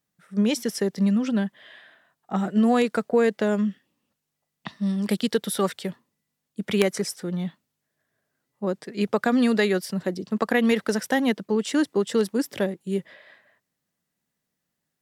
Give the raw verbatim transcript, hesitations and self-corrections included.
в месяц, и это не нужно, но и какое-то, какие-то тусовки и приятельствования. Вот. И пока мне удается находить. Ну, по крайней мере, в Казахстане это получилось, получилось быстро, и